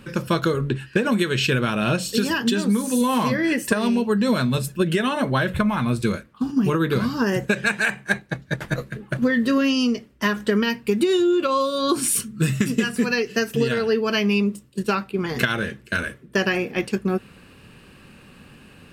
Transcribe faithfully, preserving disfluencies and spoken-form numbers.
Get the fuck over. They don't give a shit about us. Just yeah, just no, move along. Seriously. Tell them what we're doing. Let's get on it, wife. Come on, let's do it. Oh my god. What are we doing? We're doing After Macadoodles. That's what I that's literally yeah. what I named the document. Got it. Got it. That I, I took notes.